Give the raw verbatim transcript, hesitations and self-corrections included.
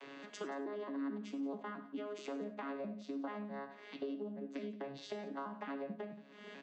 除了那样，他们去模仿优秀的大人之外呢，诶，我们自己本身哦，大人们